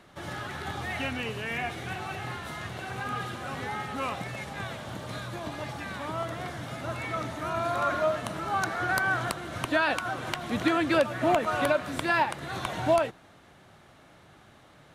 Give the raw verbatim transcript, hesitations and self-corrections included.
Give me that. Good. Jet, you're doing good. Point. Get up to Zach. Point.